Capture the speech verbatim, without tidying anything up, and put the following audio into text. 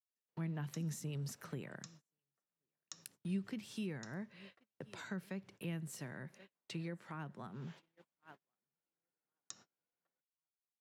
where nothing seems clear. You could hear the perfect answer to your problem